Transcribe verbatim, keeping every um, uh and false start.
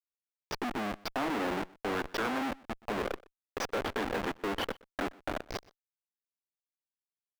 Italian or German public, especially in education and finance.